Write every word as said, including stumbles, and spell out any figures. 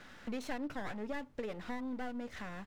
ดิฉันขออนุญาตเปลี่ยนห้องได้ไหมคะ